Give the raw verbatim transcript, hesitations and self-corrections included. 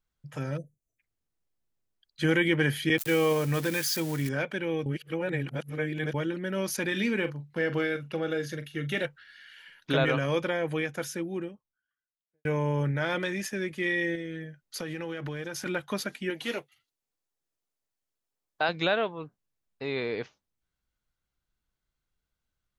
Ta- Yo creo que prefiero no tener seguridad, pero, pero bueno, el igual al menos seré libre, pues voy a poder tomar las decisiones que yo quiera. En cambio, Claro, la otra voy a estar seguro, pero nada me dice de que, o sea, yo no voy a poder hacer las cosas que yo quiero. ah, claro, pues, eh,